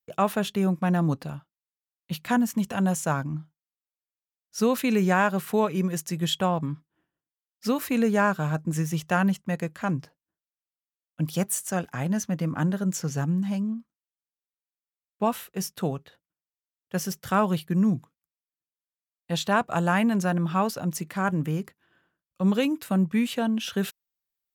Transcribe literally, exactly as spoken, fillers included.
Die Auferstehung meiner Mutter. Ich kann es nicht anders sagen. So viele Jahre vor ihm ist sie gestorben. So viele Jahre hatten sie sich da nicht mehr gekannt. Und jetzt soll eines mit dem anderen zusammenhängen? Boff ist tot. Das ist traurig genug. Er starb allein in seinem Haus am Zikadenweg, umringt von Büchern, Schriften